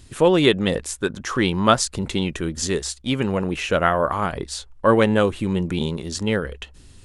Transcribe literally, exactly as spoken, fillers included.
He fully admits that the tree must continue to exist even when we shut our eyes, or when no human being is near it.